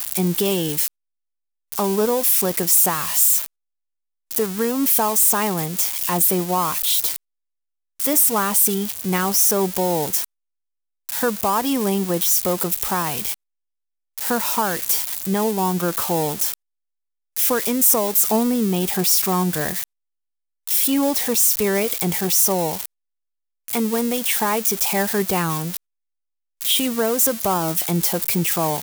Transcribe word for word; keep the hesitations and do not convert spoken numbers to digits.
and gave a little flick of sass. The room fell silent as they watched. This lassie, now so bold. Her body language spoke of pride. Her heart, no longer cold. For insults only made her stronger, fueled her spirit and her soul. And when they tried to tear her down, she rose above and took control.